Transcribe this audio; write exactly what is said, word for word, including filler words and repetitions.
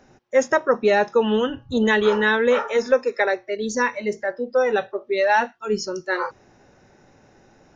Esta propiedad común, inalienable, es lo que caracteriza el estatuto de la propiedad horizontal.